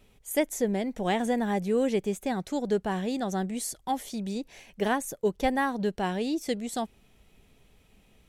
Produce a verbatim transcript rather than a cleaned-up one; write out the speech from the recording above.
Cette semaine, pour R Z N Radio, j'ai testé un tour de Paris dans un bus amphibie grâce au Canard de Paris. Ce bus amphibie